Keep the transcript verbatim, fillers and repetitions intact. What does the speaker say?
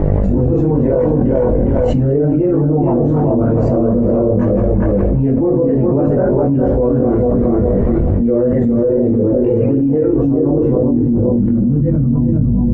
Si no llega dinero, no vamos a jugar la sala. Ni el cuerpo tiene que hacer ni los jugadores. Y ahora es que el dinero no se va a